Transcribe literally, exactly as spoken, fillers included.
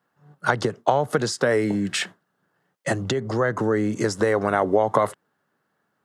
I get off of the stage, and Dick Gregory is there when I walk off.